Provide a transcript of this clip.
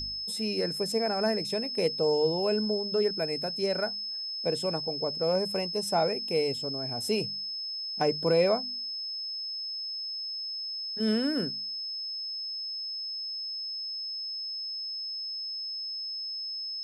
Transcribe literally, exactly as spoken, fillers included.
si él fuese ganado las elecciones, que todo el mundo y el planeta Tierra, personas con cuatro dedos de frente, sabe que eso no es así. Hay pruebas. Mm,